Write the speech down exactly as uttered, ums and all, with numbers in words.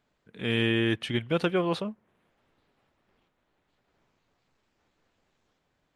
Et tu gagnes bien ta vie en faisant ça?